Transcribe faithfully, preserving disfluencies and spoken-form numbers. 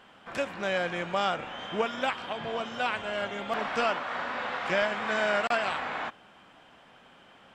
انقذنا يا نيمار، ولعهم وولعنا يا نيمار. كان رائع.